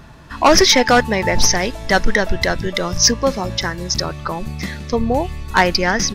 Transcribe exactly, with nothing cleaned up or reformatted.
Also check out my website w w w dot super wow channels dot com for more ideas,